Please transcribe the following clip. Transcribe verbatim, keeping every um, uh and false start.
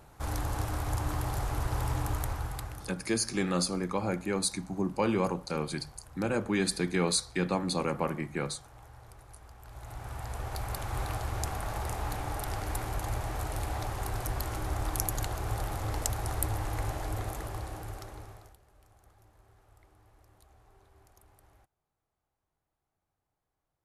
Et kesklinnas oli kahe kioski puhul palju arutelusid - Merepuiestee kiosk ja Tammsaare pargi kiosk.